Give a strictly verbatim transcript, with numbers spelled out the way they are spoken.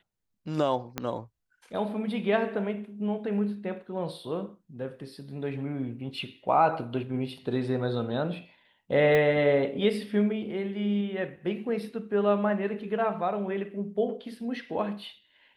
Não, não. É um filme de guerra também, que não tem muito tempo que lançou. Deve ter sido em dois mil e vinte e quatro, dois mil e vinte e três aí mais ou menos. É, e esse filme ele é bem conhecido pela maneira que gravaram ele com pouquíssimos cortes.